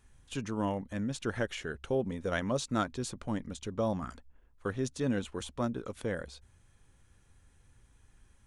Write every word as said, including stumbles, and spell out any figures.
Mister Jerome and Mister Heckscher told me that I must not disappoint Mister Belmont, for his dinners were splendid affairs.